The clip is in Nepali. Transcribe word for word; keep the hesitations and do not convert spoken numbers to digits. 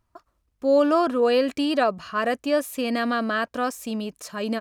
पोलो रोयल्टी र भारतीय सेनामा मात्र सीमित छैन।